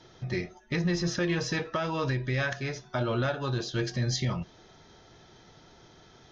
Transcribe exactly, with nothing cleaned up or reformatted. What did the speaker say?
Es necesario hacer pago de peajes a lo largo de su extensión.